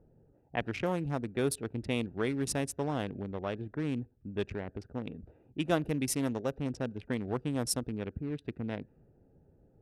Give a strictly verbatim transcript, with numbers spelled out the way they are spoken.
After showing how the ghost or contained, Ray recites the line, "When the light is green, the trap is clean." Egon can be seen on the left-hand side of the screen working on something that appears to connect